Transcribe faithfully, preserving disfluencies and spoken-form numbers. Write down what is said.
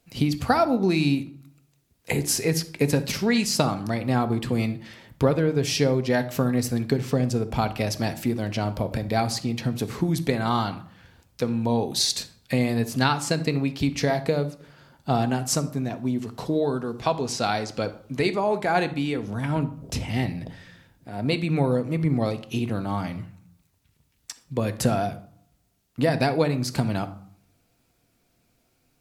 he's probably it's it's it's a threesome right now between brother of the show Jack Furness and then good friends of the podcast Matt Fiedler and John Paul Pandowski in terms of who's been on the most. And it's not something we keep track of, uh, not something that we record or publicize, but they've all got to be around ten, uh, maybe more, maybe more like eight or nine. But uh, yeah, that wedding's coming up.